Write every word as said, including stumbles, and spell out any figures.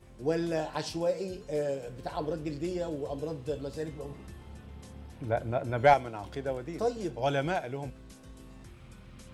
ولا عشوائي بتاع امراض جلديه وامراض مسالك بول؟ لا، نبع من عقيده ودين. طيب علماء لهم